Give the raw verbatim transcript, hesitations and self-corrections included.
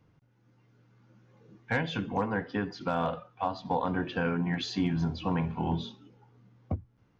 Parents should warn their kids about possible undertow near sieves and swimming pools.